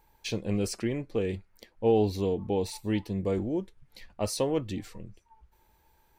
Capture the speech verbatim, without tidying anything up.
and the screenplay, although both written by Wood, are somewhat different.